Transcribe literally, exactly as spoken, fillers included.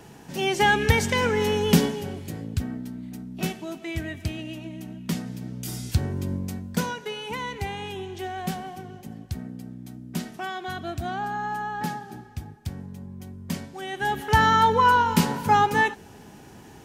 is a mystery. It will be revealed. Could be an angel from up above with a flower from the